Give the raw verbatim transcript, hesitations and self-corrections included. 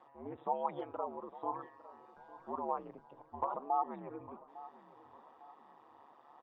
மிசோ என்ற ஒரு சொல் உருவாகியிருக்கிறது. பர்மாவில் இருந்து